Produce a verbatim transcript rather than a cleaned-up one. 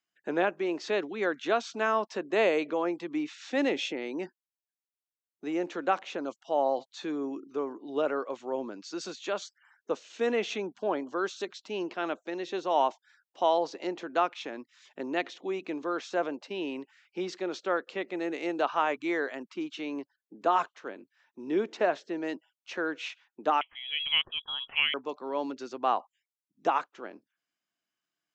And that being said, we are just now today going to be finishing the introduction of Paul to the letter of Romans. This is just the finishing point. Verse sixteen kind of finishes off Paul's introduction. And next week in verse seventeen, he's going to start kicking it into high gear and teaching doctrine. New Testament church doctrine. The book of Romans is about doctrine.